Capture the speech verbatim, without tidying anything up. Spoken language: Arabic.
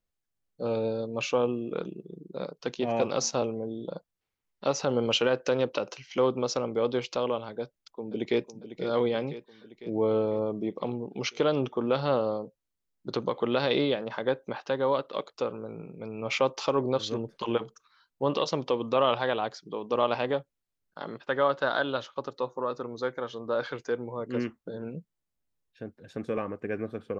آه، مشروع ال- التكييف كان اه. اسهل من ال- اسهل من المشاريع التانية بتاعت الفلود مثلا، بيقعدوا يشتغلوا على حاجات كومبليكيت قوي يعني. وبيبقى م- مشكلة ان كلها بتبقى كلها ايه يعني، حاجات محتاجة وقت اكتر من من مشروع التخرج نفسه بالظبط. المتطلب. وانت اصلا بتبقى بتدور على حاجة العكس، بتبقى بتدور على حاجة محتاجة وقت اقل عشان خاطر توفر وقت المذاكرة، عشان ده اخر ترم وهكذا، امم. فاهمني؟ عشان عشان تسأل عملت تجهز نفسك